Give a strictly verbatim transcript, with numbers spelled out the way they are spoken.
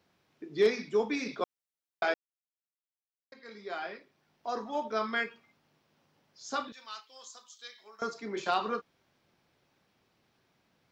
ये जो भी के लिए आए और वो गवर्नमेंट सब जमातों सब स्टेक होल्डर्स की मशावरत